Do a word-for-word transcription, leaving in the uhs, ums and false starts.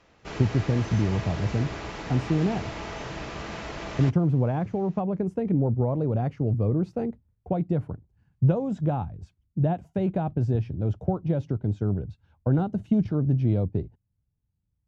who pretends to be a Republican on C N N. And in terms of what actual Republicans think, and more broadly what actual voters think, quite different. Those guys, that fake opposition, those court jester conservatives, are not the future of the G O P.